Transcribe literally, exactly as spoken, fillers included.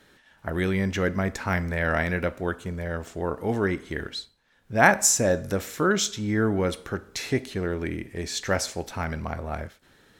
I really enjoyed my time there. I ended up working there for over eight years. That said, the first year was particularly a stressful time in my life.